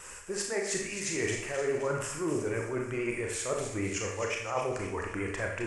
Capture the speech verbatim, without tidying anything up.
This makes it easier to carry one through than it would be if subtleties or much novelty were to be attempted